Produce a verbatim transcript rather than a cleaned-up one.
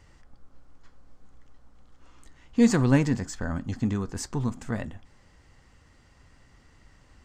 Here's a related experiment you can do with a spool of thread.